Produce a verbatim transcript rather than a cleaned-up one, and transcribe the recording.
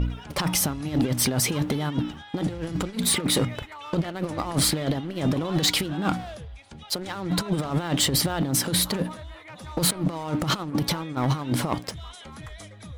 tacksam medvetslöshet igen när dörren på nytt slogs upp och denna gång avslöjade en medelålders kvinna som jag antog var värdshusvärdens hustru och som bar på handkanna och handfat.